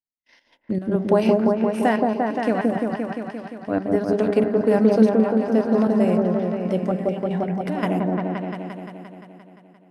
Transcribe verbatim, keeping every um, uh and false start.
No lo puedes excusar, que va obviamente nosotros queremos cuidar nuestros de, de poner mejor cara.